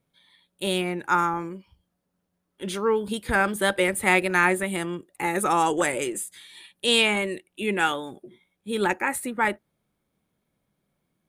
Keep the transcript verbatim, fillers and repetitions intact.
And um, Drew, he comes up antagonizing him as always. And, you know, he like, I see right